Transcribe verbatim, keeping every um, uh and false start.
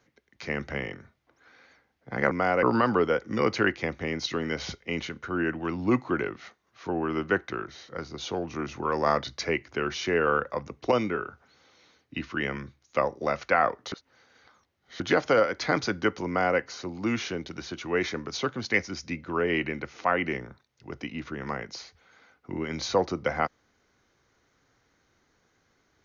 campaign. I got mad. I remember that military campaigns during this ancient period were lucrative for the victors, as the soldiers were allowed to take their share of the plunder. Ephraim felt left out. So Jephthah attempts a diplomatic solution to the situation, but circumstances degrade into fighting with the Ephraimites, who insulted the half.